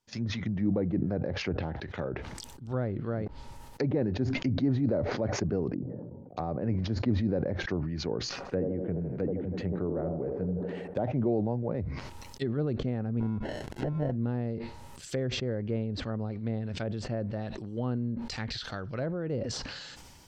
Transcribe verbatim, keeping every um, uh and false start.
things you can do by getting that extra tactic card. Right, right. Again, it just it gives you that flexibility, um, and it just gives you that extra resource that you can that you can tinker around with, and that can go a long way. It really can. I mean, I've had my fair share of games where I'm like, man, if I just had that one tactics card, whatever it is,